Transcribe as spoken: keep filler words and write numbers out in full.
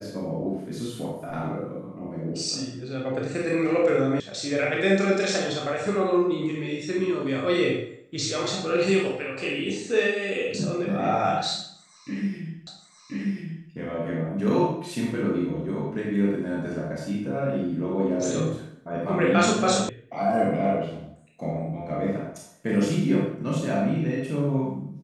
es como, uf, eso es forzarlo, no me gusta. Sí, o sea, me apetece tenerlo, pero dame o sea, si de repente dentro de tres años aparece uno con un niño y me dice mi novia: "Oye, ¿y si vamos a por él?", le digo: "¿Pero qué dices? ¿A dónde vas?". Qué va, qué va. Yo siempre lo digo, yo prefiero tener antes la casita y luego ya Justo. veremos tema de Hombre, paso, paso. familia. Claro, claro, eso, con con cabeza. Pero sí, tío, no sé, a mí de hecho